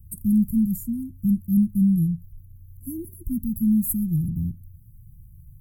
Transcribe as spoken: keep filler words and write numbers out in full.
It's unconditional and unending. How many people can you say that about?